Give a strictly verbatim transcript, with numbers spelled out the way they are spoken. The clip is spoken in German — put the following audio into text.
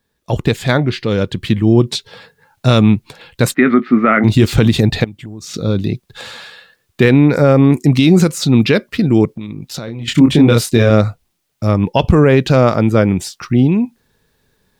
auch der ferngesteuerte Pilot, ähm, dass der sozusagen hier völlig enthemmt loslegt. Denn ähm, im Gegensatz zu einem Jetpiloten zeigen die Studien, dass der ähm, Operator an seinem Screen